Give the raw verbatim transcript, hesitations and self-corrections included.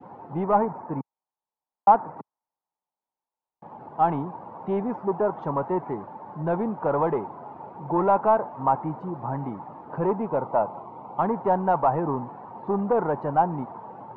विवाहित स्त्री सात आणि तेवीस लिटर क्षमतेचे नवीन करवडे गोलाकार मातीची भांडी खरेदी करतात आणि त्यांना बाहेरून सुंदर रचनांनी